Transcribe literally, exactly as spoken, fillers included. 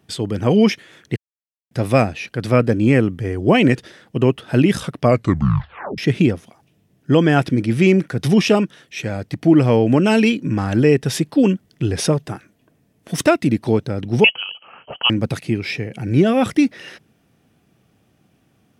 פרופסור בן הרוש, כתבה שכתבה דניאל בוויינט אודות הליך הקפאת שהיא עברה. לא מעט מגיבים כתבו שם שהטיפול ההורמונלי מעלה את הסיכון לסרטן. הופתעתי לקרוא את התגובות בתחקיר שאני ערכתי,